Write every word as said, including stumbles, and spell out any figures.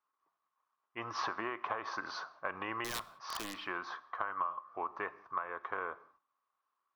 In severe cases, anemia, seizures, coma, or death may occur.